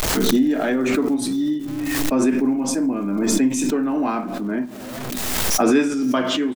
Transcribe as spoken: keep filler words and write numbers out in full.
aqui, aí eu acho que eu consegui fazer por uma semana, mas tem que se tornar um hábito, né? Às vezes batia os